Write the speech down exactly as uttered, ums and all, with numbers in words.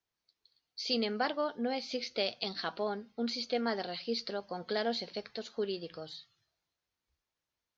Sin embargo, no existe en Japón un sistema de registro con claros efectos jurídicos.